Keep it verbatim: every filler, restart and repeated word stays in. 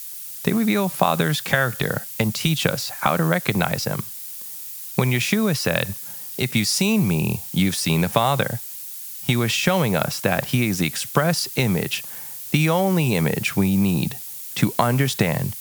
They reveal Father's character and teach us how to recognize him. When Yeshua said, "If you've seen me, you've seen the Father," he was showing us that he is the express image, the only image we need to understand